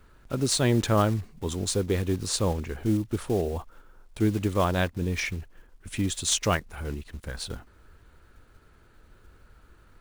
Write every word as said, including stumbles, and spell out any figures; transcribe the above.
At the same time was also beheaded the soldier who, before, through the divine admonition, refused to strike the holy confessor.